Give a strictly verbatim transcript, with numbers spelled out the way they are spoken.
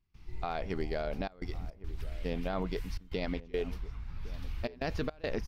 Alright, here we go. Now we're getting, uh, here we go. And now we're getting some damage in. And that's about it. It's